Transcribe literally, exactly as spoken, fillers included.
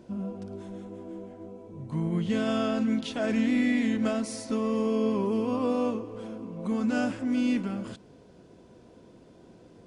گویند کریم است و گناه میبخشد.